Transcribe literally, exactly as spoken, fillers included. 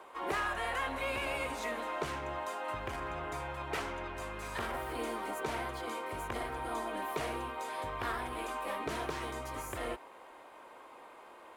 Now that I need you, I feel this magic is never gonna fade. I ain't got nothing to say.